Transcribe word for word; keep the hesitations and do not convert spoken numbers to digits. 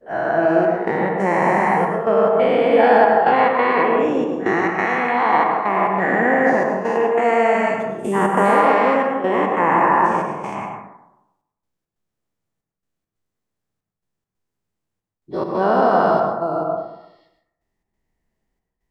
Được đó.